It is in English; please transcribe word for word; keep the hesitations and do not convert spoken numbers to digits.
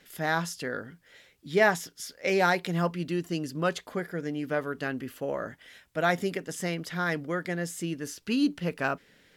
faster. Yes, A I can help you do things much quicker than you've ever done before. But I think at the same time, we're going to see the speed pick up